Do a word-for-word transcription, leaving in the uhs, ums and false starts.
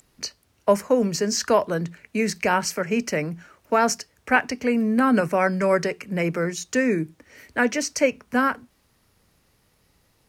of homes in Scotland use gas for heating, whilst practically none of our Nordic neighbours do. Now just take that